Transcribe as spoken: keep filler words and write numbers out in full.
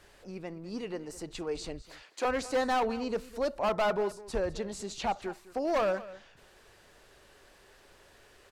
even needed in this situation. To understand that, we need to flip our Bibles to Genesis chapter four.